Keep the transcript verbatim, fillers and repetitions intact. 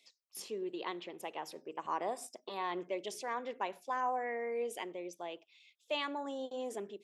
to the entrance, I guess, would be the hottest. And they're just surrounded by flowers, and there's like families and people